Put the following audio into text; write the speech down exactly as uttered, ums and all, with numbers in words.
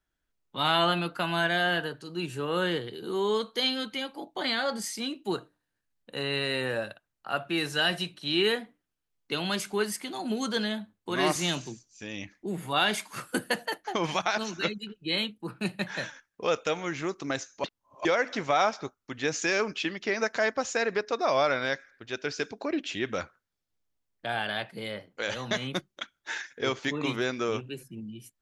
Fala, meu camarada, tudo jóia? Eu tenho, tenho acompanhado, sim, pô. É, apesar de que tem umas coisas que não mudam, né? Por Nossa, exemplo, sim. o Vasco O não Vasco. ganha de ninguém, pô. Ô, tamo junto, mas pô, pior que Vasco, podia ser um time que ainda cai pra Série B toda hora, né? Podia torcer pro Coritiba. Caraca, é, É, realmente, o eu fico vendo, Curitiba é sinistro.